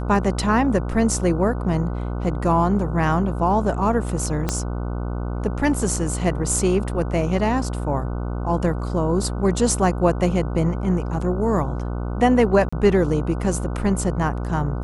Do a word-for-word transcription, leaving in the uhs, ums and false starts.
By the time the princely workmen had gone the round of all the artificers, the princesses had received what they had asked for. All their clothes were just like what they had been in the other world. Then they wept bitterly because the prince had not come.